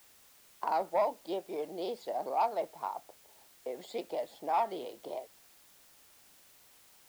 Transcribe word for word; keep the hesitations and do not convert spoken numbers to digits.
I won't give your niece a lollipop if she gets naughty again.